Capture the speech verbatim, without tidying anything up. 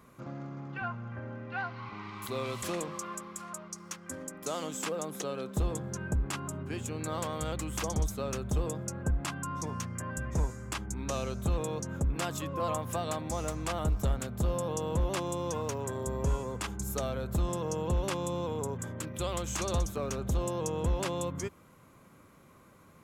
Sără tu, dar nu știu am sără tu. Piciuna mea tu somos sără tu. Bară tu, naci doar am fac amole mantane tu. Sără tu, dar nu știu am sără tu.